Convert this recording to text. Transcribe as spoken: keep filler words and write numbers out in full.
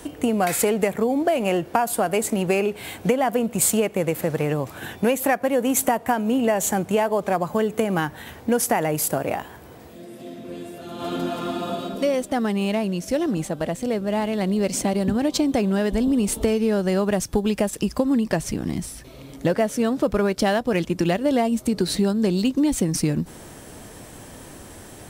Víctimas el derrumbe en el paso a desnivel de la veintisiete de febrero. Nuestra periodista Camila Santiago trabajó el tema. Nos da la historia. De esta manera inició la misa para celebrar el aniversario número ochenta y nueve del Ministerio de Obras Públicas y Comunicaciones. La ocasión fue aprovechada por el titular de la institución de Ligme Ascensión.